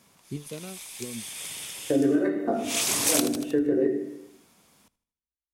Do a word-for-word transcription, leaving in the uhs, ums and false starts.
مئتين سنة؟ خلي بالك الشركة دي